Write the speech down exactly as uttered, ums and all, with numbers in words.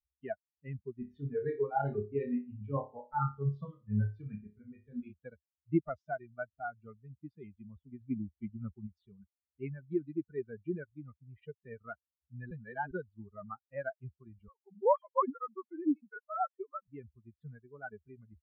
è in posizione regolare, lo tiene in gioco Antonsson nell'azione che permette all'Inter di passare in vantaggio al ventiseiesimo sugli sviluppi di una punizione. E in avvio di ripresa Gilardino finisce a terra nell'area azzurra, ma era in fuorigioco. Buono poi per la doppia dell'Inter, Palacio va via in posizione regolare prima di